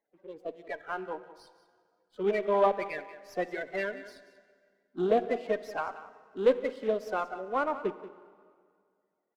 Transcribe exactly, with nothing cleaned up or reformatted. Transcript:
things that you can handle this. So we're going to go up again. Set your hands, lift the hips up, lift the heels up, and one of the